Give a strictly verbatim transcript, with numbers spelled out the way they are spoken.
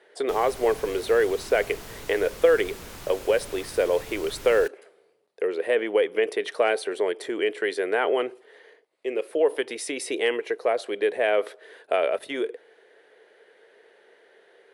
Osborne from Missouri was second, and the thirty of Wesley Settle, he was third. There was a heavyweight vintage class. There was only two entries in that one. In the four fifty c c amateur class, we did have uh, a few